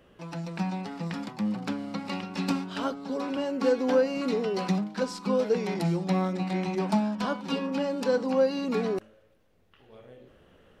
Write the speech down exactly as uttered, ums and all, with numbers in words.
hakul men dadweynu kaskooda iyo maankiyo hakul men dadweynu